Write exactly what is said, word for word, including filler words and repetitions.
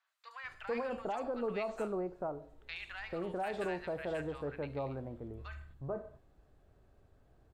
तो भाई अब ट्राई कर लो, जॉब कर लो एक साल, कहीं ट्राई करो fresher as a fresher job लेने के लिए। बट